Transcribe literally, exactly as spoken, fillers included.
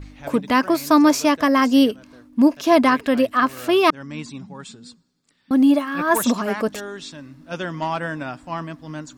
खुट्टाको समस्याका लागि मुख्य डाक्टरले आफै म निराश भएको थिएँ।